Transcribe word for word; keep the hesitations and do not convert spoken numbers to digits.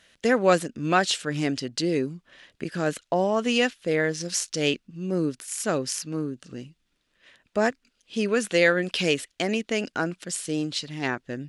There wasn't much for him to do because all the affairs of state moved so smoothly. But he was there in case anything unforeseen should happen,